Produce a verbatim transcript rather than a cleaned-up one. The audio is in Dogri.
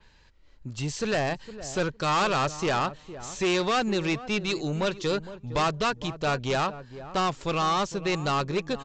जिसलै सरकार आसेआ सेवानिवृत्ति दी उमरा च बाद्धा कीता गेआ तां फ्रांस दे नागरिक